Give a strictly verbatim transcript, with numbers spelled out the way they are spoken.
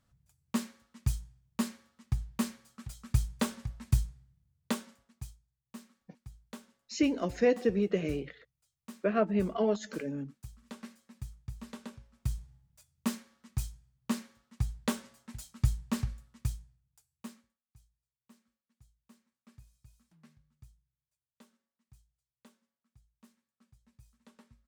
Syn offerte wie te heech. We hawwe him ôfskreaun.